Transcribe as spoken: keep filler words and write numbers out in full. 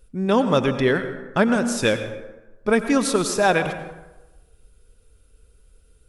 No, mother dear, I'm not sick, but I feel so sad at...